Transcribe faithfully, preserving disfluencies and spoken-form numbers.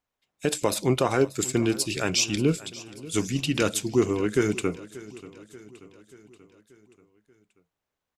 Etwas unterhalb befindet sich ein Skilift sowie die dazugehörige Hütte.